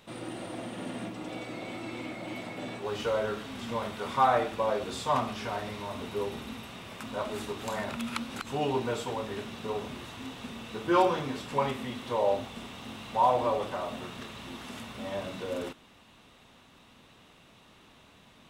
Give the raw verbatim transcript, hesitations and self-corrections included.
Scheider is going to hide by the sun shining on the building. That was the plan. Fool the missile when you hit the building. The building is twenty feet tall, model helicopter, and uh,